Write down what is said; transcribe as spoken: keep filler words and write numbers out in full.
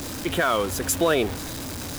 Cows, explain.